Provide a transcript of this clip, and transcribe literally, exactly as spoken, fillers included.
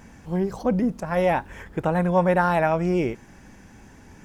เฮ้ยโคตรดีใจอ่ะคือตอนแรกนึกว่าไม่ได้แล้วพี่